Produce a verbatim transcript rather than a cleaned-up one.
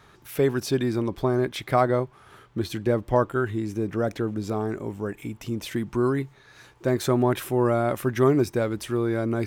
favorite cities on the planet, Chicago. Mister Dev Parker, he's the director of design over at eighteenth Street Brewery. Thanks so much for uh, for joining us, Dev. It's really uh, nice